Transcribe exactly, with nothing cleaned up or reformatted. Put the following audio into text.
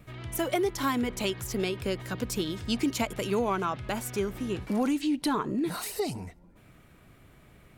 So in the time it takes to make a cup of tea, you can check that you're on our best deal for you. What have you done? Nothing.